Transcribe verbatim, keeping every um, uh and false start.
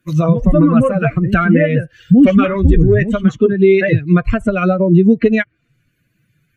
فما مصالح نتاع ناس، فما رونديفوات، فما شكون اللي ما تحصل على رونديفو كان